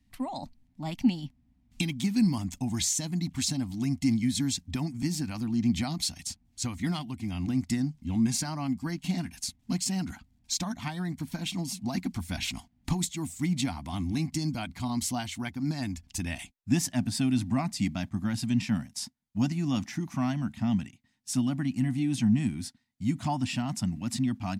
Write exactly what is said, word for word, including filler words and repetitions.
Troll, like me. In a given month, over seventy percent of LinkedIn users don't visit other leading job sites. So if you're not looking on LinkedIn, you'll miss out on great candidates like Sandra. Start hiring professionals like a professional. Post your free job on linkedin.com slash recommend today. This episode is brought to you by Progressive Insurance. Whether you love true crime or comedy, celebrity interviews or news, you call the shots on what's in your podcast